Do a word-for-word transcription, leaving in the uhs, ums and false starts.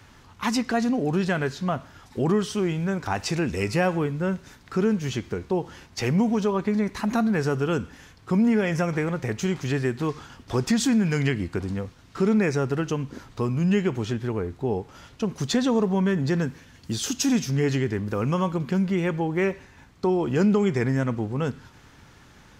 아직까지는 오르지 않았지만 오를 수 있는 가치를 내재하고 있는 그런 주식들, 또 재무 구조가 굉장히 탄탄한 회사들은 금리가 인상되거나 대출이 규제돼도 버틸 수 있는 능력이 있거든요. 그런 회사들을 좀 더 눈여겨보실 필요가 있고, 좀 구체적으로 보면 이제는 이 수출이 중요해지게 됩니다. 얼마만큼 경기 회복에 또 연동이 되느냐는 부분은